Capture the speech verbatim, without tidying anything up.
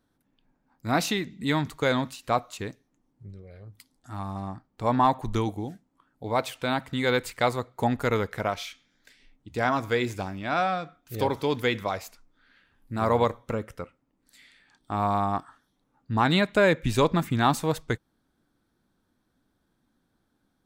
Знаеш ли, имам тук едно цитатче. Добре. А, това е малко дълго, обаче от една книга, дето се казва Conquer the Crash. И тя има две издания, второто yeah. от две хиляди и двадесета на Робърт Пректър. А, манията е епизод на финансова спекулация.